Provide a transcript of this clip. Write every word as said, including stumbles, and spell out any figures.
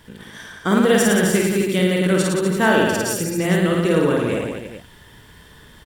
Άνδρας ανασύρθηκε νεκρός από τη θάλασσα στη Νέα Νότια Ουαλία.